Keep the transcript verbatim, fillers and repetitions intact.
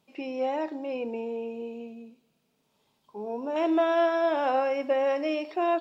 Pierre Mimi, come mai veni